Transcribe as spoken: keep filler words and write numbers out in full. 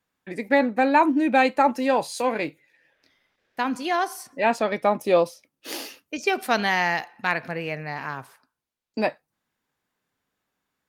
Ik ben beland nu bij Tante Jos, sorry. Tante Jos? Ja, sorry, Tante Jos. Is die ook van, uh, Mark, Marie en uh, Aaf? Nee.